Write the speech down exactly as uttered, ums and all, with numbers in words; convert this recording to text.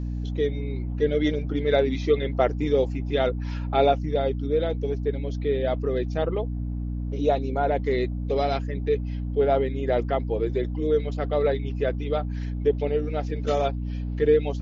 Que, que no viene un Primera División en partido oficial a la ciudad de Tudela, entonces tenemos que aprovecharlo y animar a que toda la gente pueda venir al campo. Desde el club hemos sacado la iniciativa de poner unas entradas, creemos,